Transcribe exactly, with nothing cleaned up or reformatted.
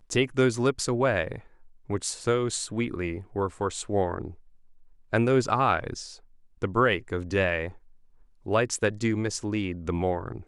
Take those lips away, which so sweetly were forsworn, and those eyes, the break of day, lights that do mislead the morn.